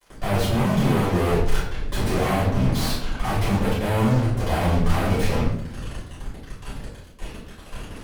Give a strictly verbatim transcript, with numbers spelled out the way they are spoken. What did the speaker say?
As one of your rope to the ardents, I can but own that I am proud of him.